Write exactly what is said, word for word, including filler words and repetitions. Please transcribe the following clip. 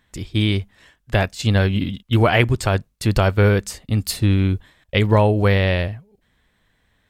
to hear that, you know, you, you were able to to divert into a role where